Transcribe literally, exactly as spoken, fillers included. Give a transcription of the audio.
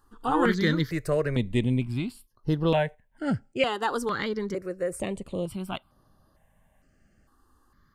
I reckon if you told him it didn't exist, he'd be like, huh. Yeah, that was what Aiden did with the Santa Claus. He was like,